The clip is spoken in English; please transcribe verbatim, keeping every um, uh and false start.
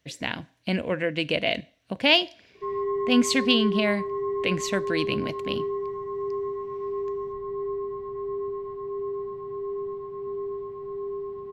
now in order to get in. Okay? Thanks for being here. Thanks for breathing with me.